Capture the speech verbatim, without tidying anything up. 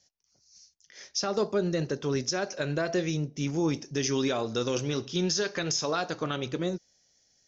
Saldo pendent actualitzat en data vint-i-vuit de juliol de dos mil quinze, cancel·lat econòmicament.